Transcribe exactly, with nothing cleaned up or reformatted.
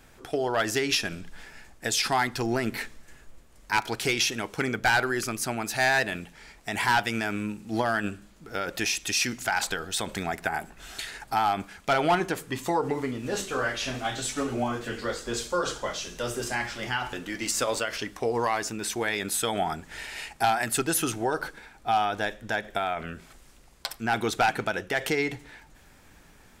polarization as trying to link application, you know, putting the batteries on someone's head and, and having them learn uh, to, sh to shoot faster or something like that. Um, but I wanted to, before moving in this direction, I just really wanted to address this first question. Does this actually happen? Do these cells actually polarize in this way, and so on? Uh, and so this was work uh, that, that um, now goes back about a decade.